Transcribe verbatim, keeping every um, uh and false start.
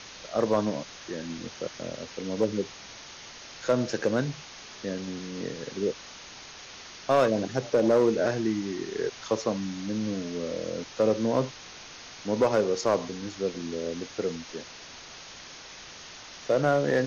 أربع نقط يعني. ف- فالموضوع ده خمسة كمان يعني. اه يعني حتى لو الأهلي اتخصم منه آه، ثلاث نقط، الموضوع هيبقى صعب بالنسبة لل- للبيراميدز يعني. فأنا يعني